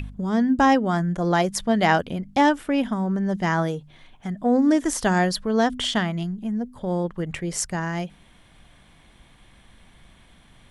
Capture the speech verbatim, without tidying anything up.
One by one the lights went out in every home in the valley, and only the stars were left shining in the cold wintry sky.